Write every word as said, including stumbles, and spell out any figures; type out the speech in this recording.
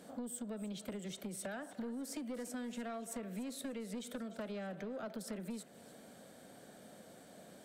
O Subministério da Justiça, o U C I Direção-Geral de Serviço e Registro Notariado, ato serviço